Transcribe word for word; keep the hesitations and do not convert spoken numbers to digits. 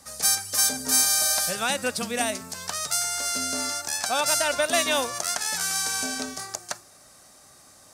El maestro Chumbiray. Vamos a cantar Perleño.